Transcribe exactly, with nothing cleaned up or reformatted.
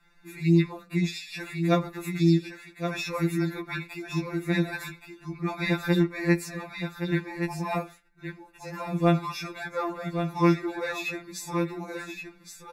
והיא מרגיש שחיקה בתפקיד, ושואף לקבל קידום בבלך, קידום לא מייחל בעצם, לא מייחל למוצאיו, זה כמובן לא שונה בהרבה כל יורש של משרד יורש של משרד